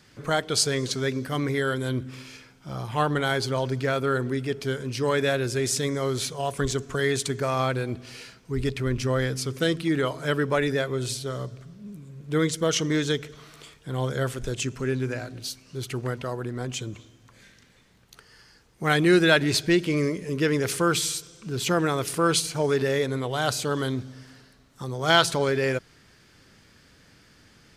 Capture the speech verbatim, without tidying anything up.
Practicing so they can come here and then uh, harmonize it all together, and we get to enjoy that as they sing those offerings of praise to God, and we get to enjoy it. So thank you to everybody that was uh, doing special music and all the effort that you put into that, as Mister Wendt already mentioned. When I knew that I'd be speaking and giving the first the sermon on the first holy day and then the last sermon on the last holy day,